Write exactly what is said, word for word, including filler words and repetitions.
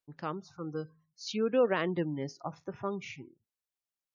comes from the pseudo-randomness of the function.